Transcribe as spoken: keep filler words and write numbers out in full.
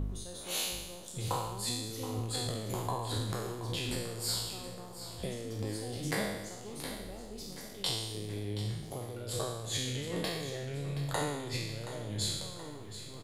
o sexo é só os sim, sim, eh, de México, eh, cuando las conocí yo tenían como diecinueve años.